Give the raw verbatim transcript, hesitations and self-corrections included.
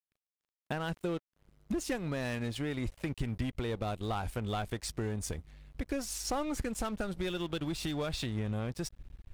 And I thought, this young man is really thinking deeply about life and life experiencing. Because songs can sometimes be a little bit wishy-washy, you know, just